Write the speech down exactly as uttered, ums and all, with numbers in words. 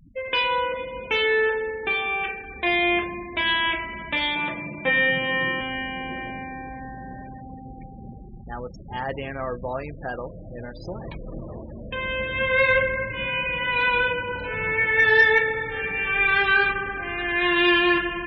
Now let's add in our volume pedal in our slide.